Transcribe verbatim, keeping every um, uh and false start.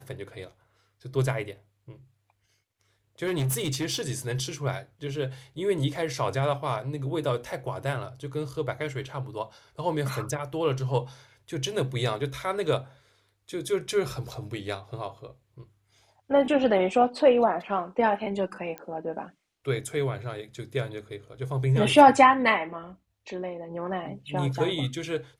粉就可以了，就多加一点。嗯，就是你自己其实试几次能吃出来，就是因为你一开始少加的话，那个味道太寡淡了，就跟喝白开水差不多。到后面粉加多了之后，就真的不一样，就它那个就就就是很很不一样，很好喝。嗯，那就是等于说萃一晚上，第二天就可以喝，对吧？对，萃一晚上也就第二天就可以喝，就放冰箱里。需要加奶吗？之类的牛奶需要加吗？你可以就是